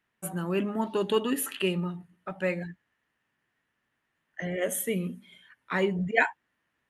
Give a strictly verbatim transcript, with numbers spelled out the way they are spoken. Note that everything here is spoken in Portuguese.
Não, ele montou todo o esquema para pegar. É, sim. Aí de